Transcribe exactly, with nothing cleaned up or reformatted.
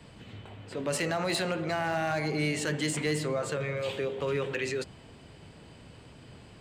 So base na mo isunod nga i-suggest guys, so asa may tuyok-tuyok diri si